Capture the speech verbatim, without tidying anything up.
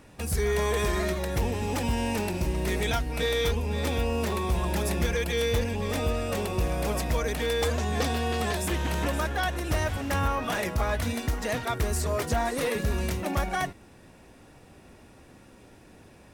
Èmi lákúnlé, mo ti gbére dé, mo ti kórè dé. No matter the level now, my body, jẹ́ ká fẹ́ sọ jayé yìí. No matter